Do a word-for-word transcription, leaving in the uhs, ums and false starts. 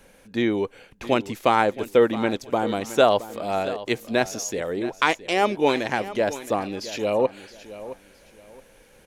do twenty-five to thirty minutes by myself uh, if necessary. I am going to have guests on this show.